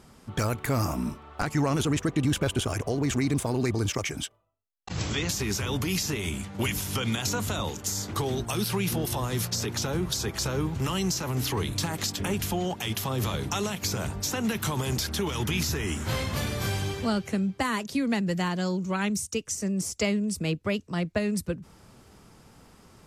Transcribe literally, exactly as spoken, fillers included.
dot com. Acuron is a restricted-use pesticide. Always read and follow label instructions. This is L B C with Vanessa Feltz. Call oh three four five, six oh six oh, nine seven three. Text eight four eight five oh. Alexa, send a comment to L B C. Welcome back. You remember that old rhyme, sticks and stones may break my bones, but